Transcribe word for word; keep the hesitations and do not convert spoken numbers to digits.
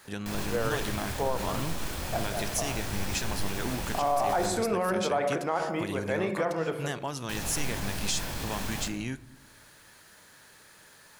nagyon-nagyon nagy imádkozó van, mert a cégeknél is nem az van, hogy a ú, köcsög cégben hoznak fel senkit, vagy juniorokat. Nem, az van, hogy a cégeknek is van büdzséjük,